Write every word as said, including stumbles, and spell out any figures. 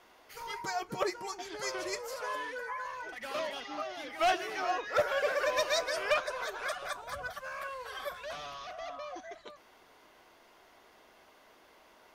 You better body block, you bitches! I got it, I got it. Versus go!